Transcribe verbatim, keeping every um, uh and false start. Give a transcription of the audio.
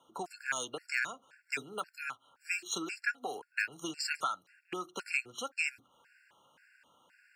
Khu vực này đánh giá những năm qua, việc xử lý cán bộ đảng viên sai phạm được thực hiện rất nghiêm.